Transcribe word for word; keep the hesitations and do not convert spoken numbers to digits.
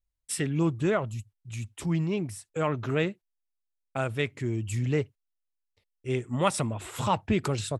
c'est l'odeur du, du Twinings Earl Grey avec euh, du lait. Et moi, ça m'a frappé quand j'ai senti